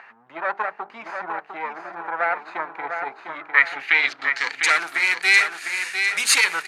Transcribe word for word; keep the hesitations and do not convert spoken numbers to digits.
Dirò tra pochissimo che potete trovarci, anche se chi è su Facebook già lo vede, dicendo